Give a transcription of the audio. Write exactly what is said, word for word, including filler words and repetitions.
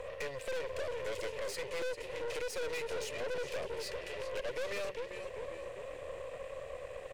enfrenta desde el principio tres elementos monumentales: la pandemia,